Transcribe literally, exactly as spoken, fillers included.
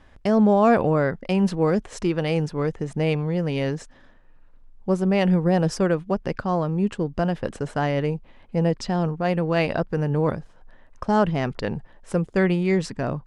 Elmore, or Ainsworth, Stephen Ainsworth, his name really is, was a man who ran a sort of what they call a mutual benefit society in a town right away up in the north, Cloudhampton, some thirty years ago.